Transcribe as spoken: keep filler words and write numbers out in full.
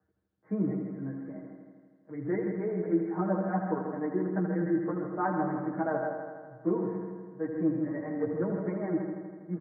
teammates in this game. I mean, they gave a ton of effort, and they gave a ton of energy from the sidelines to kind of boost the team. And with no fans,